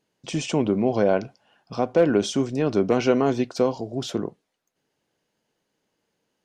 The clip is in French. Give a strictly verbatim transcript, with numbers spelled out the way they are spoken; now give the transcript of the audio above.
La Constitution de Montréal rappelle le souvenir de Benjamin Victor Rousselot.